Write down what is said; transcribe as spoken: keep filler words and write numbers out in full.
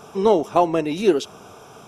know how many years.